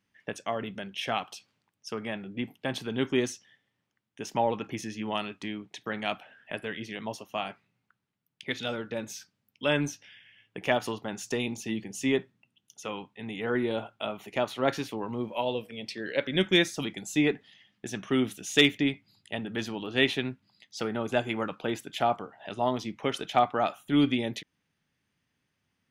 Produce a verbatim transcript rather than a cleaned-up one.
that's already been chopped. So again, the denser the nucleus, the smaller the pieces you want to do to bring up, as they're easier to emulsify. Here's another dense lens. The capsule has been stained so you can see it. So in the area of the capsule rhexis, we'll remove all of the interior epinucleus so we can see it. This improves the safety and the visualization, so we know exactly where to place the chopper. As long as you push the chopper out through the anterior